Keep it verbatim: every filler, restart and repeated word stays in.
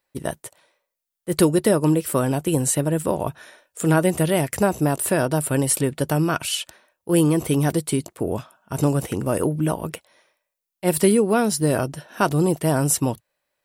Det tog ett ögonblick för henne att inse vad det var, för hon hade inte räknat med att föda förrän i slutet av mars och ingenting hade tytt på att någonting var i olag. Efter Johans död hade hon inte ens mått